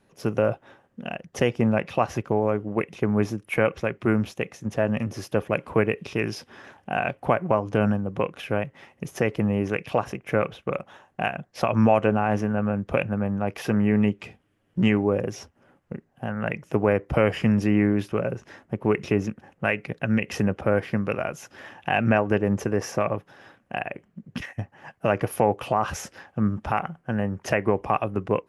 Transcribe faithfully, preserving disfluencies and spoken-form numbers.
to the uh, taking like classical like witch and wizard tropes like broomsticks and turning it into stuff like Quidditch is uh, quite well done in the books, right? It's taking these like classic tropes but uh, sort of modernizing them and putting them in like some unique new ways. And like the way potions are used, whereas like witch is like a mixing a potion, but that's uh, melded into this sort of uh, like a full class and part, an integral part of the book.